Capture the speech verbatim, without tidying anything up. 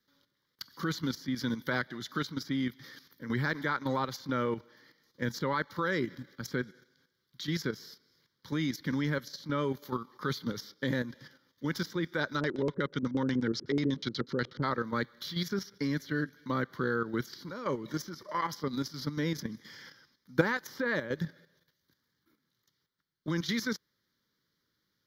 Christmas season. In fact, it was Christmas Eve, and we hadn't gotten a lot of snow. And so I prayed. I said, Jesus, please, can we have snow for Christmas? And went to sleep that night, woke up in the morning, there was eight inches of fresh powder. I'm like, Jesus answered my prayer with snow. This is awesome. This is amazing. That said, when Jesus